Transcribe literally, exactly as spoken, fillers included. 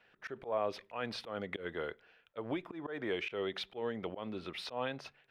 Triple R's Einstein A Go-Go, a weekly radio show exploring the wonders of science,